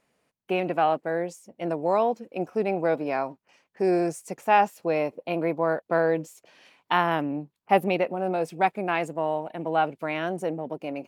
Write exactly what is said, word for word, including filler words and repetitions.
game developers in the world, including Rovio, whose success with Angry Birds um, has made it one of the most recognizable and beloved brands in mobile gaming